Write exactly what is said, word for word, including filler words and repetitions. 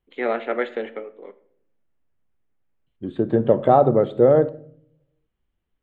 Tem que relaxar bastante quando eu toco. E você tem tocado bastante?